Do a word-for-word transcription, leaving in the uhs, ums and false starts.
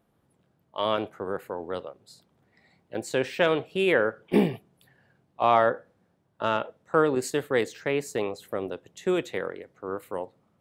on peripheral rhythms. And so shown here are uh, per luciferase tracings from the pituitary, a peripheral